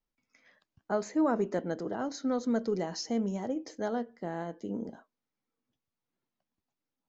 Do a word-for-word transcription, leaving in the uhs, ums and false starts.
El seu hàbitat natural són els matollars semiàrids de la caatinga.